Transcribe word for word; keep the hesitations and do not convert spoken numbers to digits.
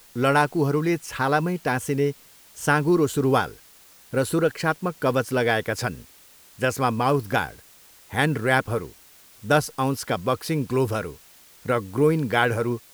लडाकुहरूले छालामै टाँसिने साँघुरो सुरुवाल र सुरक्षात्मक कवच लगाएका छन्, जसमा माउथगार्ड, ह्यान्ड र्यापहरू, दस अउन्सका बक्सिङ ग्लोभहरू र ग्रोइन गार्डहरू